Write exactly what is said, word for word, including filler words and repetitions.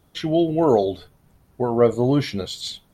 virtual world were revolutionists.